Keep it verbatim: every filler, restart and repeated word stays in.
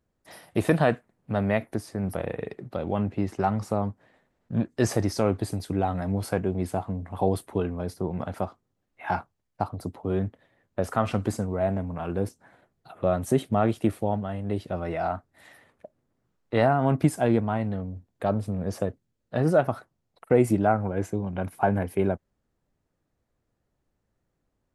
Ich finde halt, man merkt ein bisschen bei, bei One Piece langsam, ist halt die Story ein bisschen zu lang. Er muss halt irgendwie Sachen rauspullen, weißt du, um einfach, ja, Sachen zu pullen. Weil es kam schon ein bisschen random und alles. Aber an sich mag ich die Form eigentlich, aber ja. Ja, One Piece allgemein im Ganzen ist halt, es ist einfach crazy lang, weißt du, und dann fallen halt Fehler